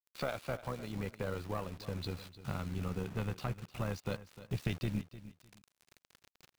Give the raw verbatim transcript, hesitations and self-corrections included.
fair, fair point that you make there as well, in terms of, um, you know, they're, they're the type of players that if they didn't